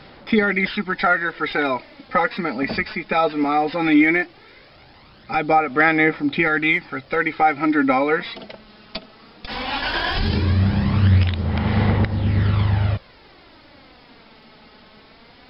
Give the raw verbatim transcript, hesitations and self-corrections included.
T R D supercharger for sale. Approximately sixty thousand miles on the unit. I bought it brand new from T R D for thirty-five hundred dollars.